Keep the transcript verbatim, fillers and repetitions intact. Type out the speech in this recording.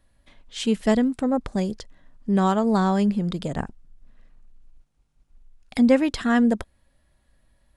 She fed him from a plate, not allowing him to get up. And every time the